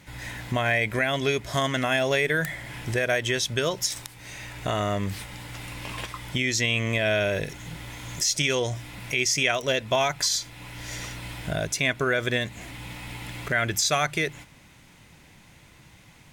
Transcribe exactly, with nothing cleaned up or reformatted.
my ground loop hum annihilator that I just built um, using uh, steel A C outlet box, uh, tamper evident grounded socket,